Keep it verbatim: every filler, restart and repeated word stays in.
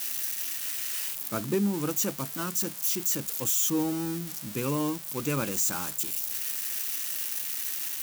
Pak by mu v roce patnáct set třicet osm bylo po devadesáti.